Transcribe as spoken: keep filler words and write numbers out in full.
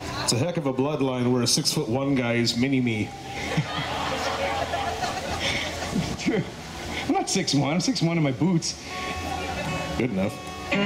It's a heck of a bloodline where a six foot one guy is mini-me. I'm not six one, I'm six one in my boots. Good enough.